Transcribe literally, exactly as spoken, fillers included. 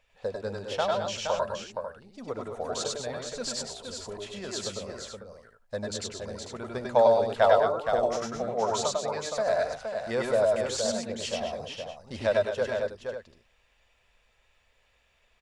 had been the challenge party, he would of course have named pistols, with which he is familiar. And Mister Blinks would have been called a coward, poltroon, or something as bad, if after sending the challenge, he had objected.